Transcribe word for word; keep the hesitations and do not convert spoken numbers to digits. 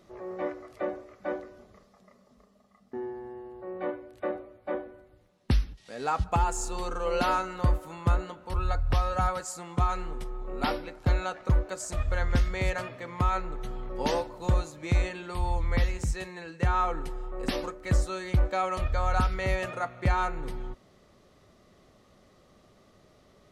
Me la paso rolando, fumando por la cuadra y zumbando. Con la clica en la troca siempre me miran quemando. Ojos bien luz, me dicen el diablo. Es porque soy bien cabrón que ahora me ven rapeando.